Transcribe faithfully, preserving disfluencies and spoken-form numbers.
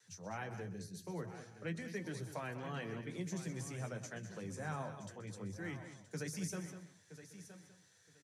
drive their business forward. But I do think there's a fine line. It'll be interesting to see how that trend plays out in twenty twenty-three, because I see some